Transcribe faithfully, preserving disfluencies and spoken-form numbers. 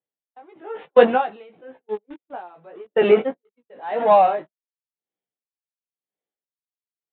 I mean, those were not latest movies lah, but it's the latest movies that I watch.